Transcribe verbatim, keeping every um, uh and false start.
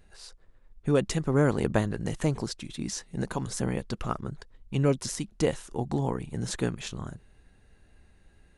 who had temporarily abandoned their thankless duties in the commissariat department in order to seek death or glory in the skirmish line.